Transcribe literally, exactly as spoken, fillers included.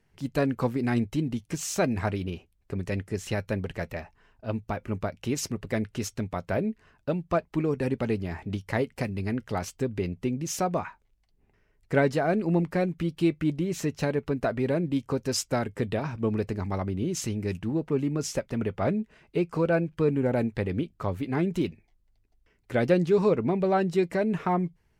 Jangkitan covid sembilan belas dikesan hari ini. Kementerian Kesihatan berkata, empat puluh empat kes merupakan kes tempatan, empat puluh daripadanya dikaitkan dengan kluster benteng di Sabah. Kerajaan umumkan P K P D secara pentadbiran di Kota Star Kedah bermula tengah malam ini sehingga dua puluh lima September depan ekoran penularan pandemik covid sembilan belas. Kerajaan Johor membelanjakan hampir